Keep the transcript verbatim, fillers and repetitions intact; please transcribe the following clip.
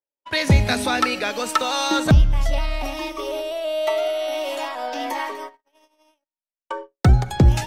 Apresenta sua amiga gostosa.